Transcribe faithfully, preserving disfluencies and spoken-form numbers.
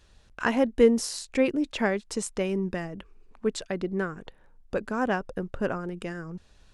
I had been straitly charged to stay in bed, which I did not, but got up and put on a gown.